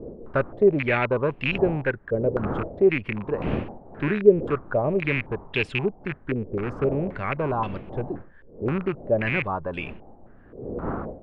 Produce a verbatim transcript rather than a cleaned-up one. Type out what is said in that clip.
தற்றெறியாதவ தீதந்தற் கணவன் சொற்றெறிகின்ற துரியன் சொற்காமியம் பெற்ற சுழுத்திப்பின் பேசரும் காதலாமற்றது உண்டிக் கணன வாதலே.